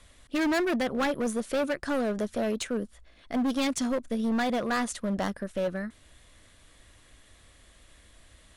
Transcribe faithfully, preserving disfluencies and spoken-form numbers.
He remembered that white was the favorite color of the Fairy Truth, and began to hope that he might at last win back her favor.